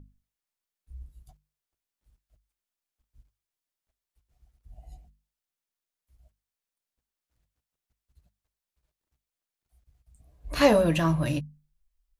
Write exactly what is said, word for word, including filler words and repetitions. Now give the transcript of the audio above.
他也会有这样回应。